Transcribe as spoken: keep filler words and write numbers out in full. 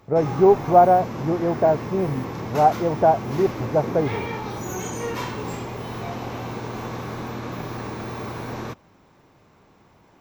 र योगद्वारा यो एउटा सीन वा एउटा लिफ्ट जस्तै हो।